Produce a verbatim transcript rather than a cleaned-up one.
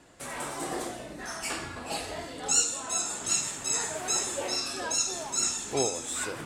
哦，是。